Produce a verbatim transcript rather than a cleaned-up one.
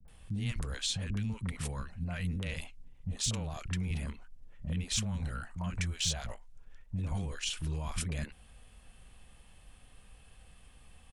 The Empress had been looking for him night and day, and stole out to meet him, and he swung her onto his saddle, and the horse flew off again.